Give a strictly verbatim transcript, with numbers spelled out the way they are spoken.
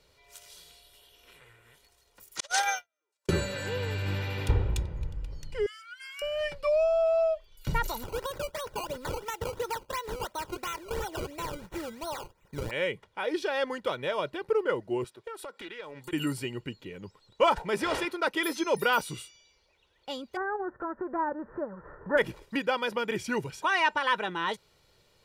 Tá bom, se vocês trouxerem mais madrugas pra mim, eu posso dar meu anel de humor. Bem, aí já é muito anel até pro meu gosto. Eu só queria um brilhozinho pequeno. Ah, mas eu aceito um daqueles dinobraços. Então os considere seus. Greg, me dá mais madressilvas. Qual é a palavra mágica?